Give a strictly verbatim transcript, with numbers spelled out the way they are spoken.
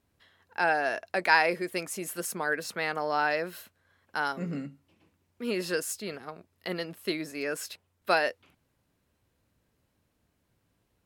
uh, a guy who thinks he's the smartest man alive. Um, mm-hmm. He's just, you know, an enthusiast. But